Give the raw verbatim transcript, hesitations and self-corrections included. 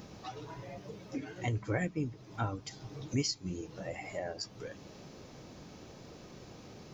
and grabbing out missed me by a hair's breadth.